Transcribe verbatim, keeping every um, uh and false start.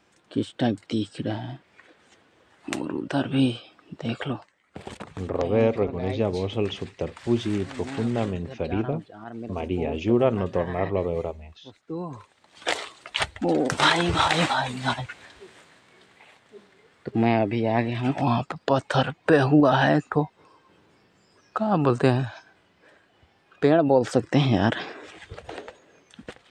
किस टाइप दिख रहा है। और उधर भी देख लो। Robert reconeix llavors el subterfugi profundament ferida. Maria jura no tornar-lo a veure més. ओ भाई भाई भाई भाई, तो मैं अभी आ गया हूँ वहाँ पे पत्थर पे हुआ है तो क्या बोलते हैं, पेड़ बोल सकते हैं यार।